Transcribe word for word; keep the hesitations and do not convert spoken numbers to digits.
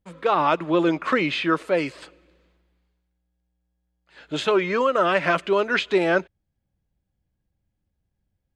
of God will increase your faith. And so you and I have to understand